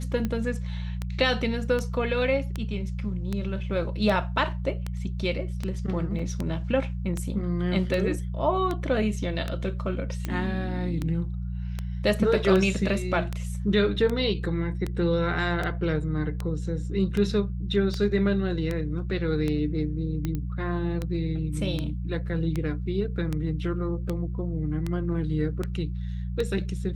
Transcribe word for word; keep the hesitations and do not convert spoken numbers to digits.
Entonces, claro, tienes dos colores y tienes que unirlos luego. Y aparte, si quieres, les pones uh-huh. una flor encima. Uh-huh. Entonces, otro adicional, otro color. Sí. Ay, no. Entonces te no, toca unir sí. tres partes. Yo, yo me dedico más que todo a, a plasmar cosas. Incluso yo soy de manualidades, ¿no? Pero de, de, de dibujar, de, sí. de la caligrafía también yo lo tomo como una manualidad porque pues hay que ser